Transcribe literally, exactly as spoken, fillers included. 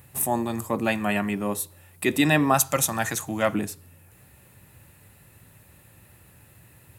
fondo en Hotline Miami dos, que tiene más personajes jugables.